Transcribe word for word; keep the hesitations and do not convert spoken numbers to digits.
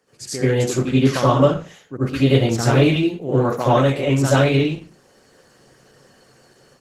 experience repeated trauma, repeated anxiety, or chronic anxiety.